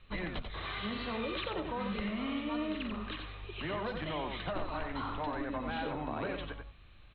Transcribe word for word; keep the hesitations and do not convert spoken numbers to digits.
The original terrifying story of a man who lived